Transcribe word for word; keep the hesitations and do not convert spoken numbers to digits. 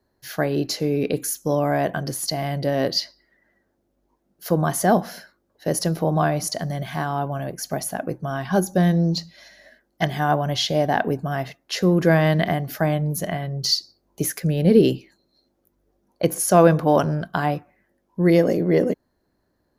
free to explore it, understand it for myself, first and foremost, and then how I want to express that with my husband and how I want to share that with my children and friends and this community. It's so important. I really, really